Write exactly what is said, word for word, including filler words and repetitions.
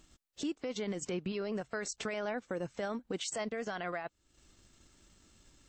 Heat Vision is debuting the first trailer for the film, which centers on a rap